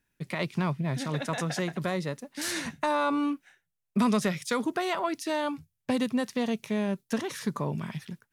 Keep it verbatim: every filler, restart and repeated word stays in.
Kijk, nou, nou zal ik dat er zeker bij zetten. Um, want dan zeg ik het zo. Hoe ben jij ooit uh, bij dit netwerk uh, terechtgekomen eigenlijk?